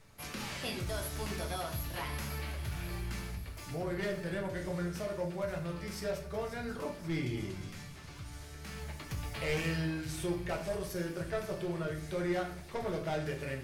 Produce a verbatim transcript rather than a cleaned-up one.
En dos punto dos Radio. Muy bien, tenemos que comenzar con buenas noticias con el rugby. El sub catorce de Tres Cantos tuvo una victoria como local de treinta